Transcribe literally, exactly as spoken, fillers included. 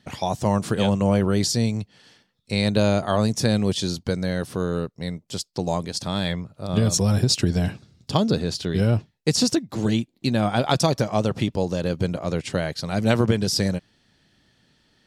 Hawthorne for yep. Illinois Racing, and uh, Arlington, which has been there for I mean just the longest time. Um, yeah, it's a lot of history there. Tons of history. Yeah. It's just a great, you know, I, I talked to other people that have been to other tracks, and I've never been to Santa.